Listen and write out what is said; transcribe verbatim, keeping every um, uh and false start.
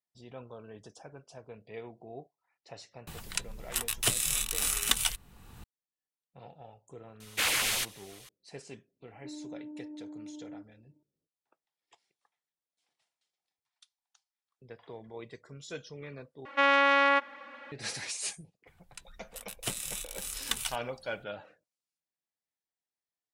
이런 거를 이제 차근차근 배우고 자식한테도 그런 걸 알려주고 할 텐데, 어, 어, 그런 공부도 세습을 할 수가 있겠죠, 금수저라면은. 근데 또 뭐 이제 금수 중에는 또 도 있으니까 간혹가다